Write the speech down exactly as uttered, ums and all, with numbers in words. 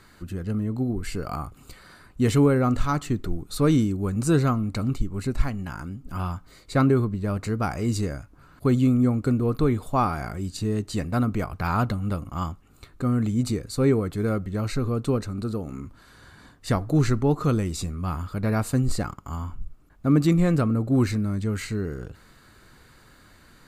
主角这么一个故事啊，也是为了让他去读，所以文字上整体不是太难啊，相对会比较直白一些，会运用更多对话呀、一些简单的表达等等啊，更容易理解，所以我觉得比较适合做成这种小故事播客类型吧，和大家分享啊。那么今天咱们的故事呢，就是